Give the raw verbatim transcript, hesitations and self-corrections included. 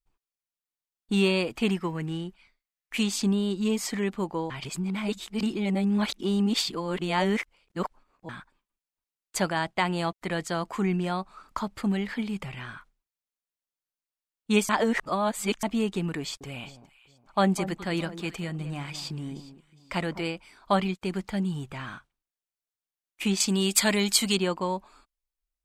이에 데리고 오니 귀신이 예수를 보고 아리스나의 기글이 일는 이미시오리아의 요와 저가 땅에 엎드러져 굴며 거품을 흘리더라. 예수의 어스가비에게 물으시되 언제부터 이렇게 되었느냐 하시니 가로되 어릴 때부터니이다. 귀신이 저를 죽이려고